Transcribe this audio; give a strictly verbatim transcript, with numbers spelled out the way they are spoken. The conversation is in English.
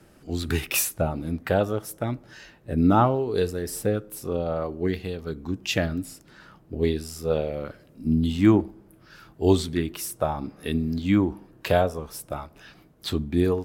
Uzbekistan and Kazakhstan. And now, as I said, uh, we have a good chance with uh, new Uzbekistan and new Kazakhstan to build